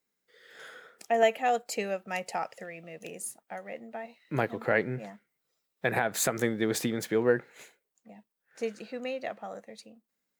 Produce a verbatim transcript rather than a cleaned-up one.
I like how two of my top three movies are written by Michael him. Crichton. Yeah. And have something to do with Steven Spielberg. Yeah. Did who made Apollo thirteen?